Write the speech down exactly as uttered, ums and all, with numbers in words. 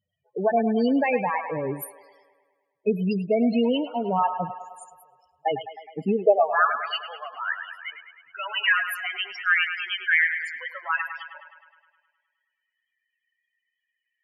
What I mean by that is, if you've been doing a lot of, like, if you've been around people a lot, going out, spending time in environments with a lot of people,